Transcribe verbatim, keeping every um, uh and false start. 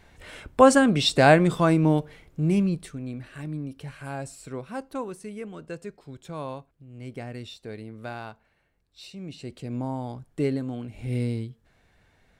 بازم بیشتر میخواییم و نمیتونیم همینی که هست رو حتی واسه یه مدت کوتاه نگرش داریم و چی میشه که ما دلمون هی